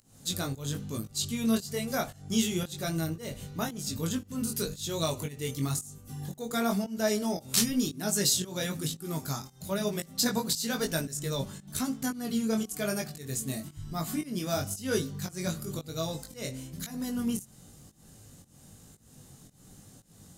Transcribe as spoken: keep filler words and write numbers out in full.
じかんごじゅっぷん、地球の自転がにじゅうよじかんなんで毎日ごじゅっぷんずつ潮が遅れていきます。ここから本題の冬になぜ潮がよく引くのか、これをめっちゃ僕調べたんですけど簡単な理由が見つからなくてですね、まあ冬には強い風が吹くことが多くて海面の水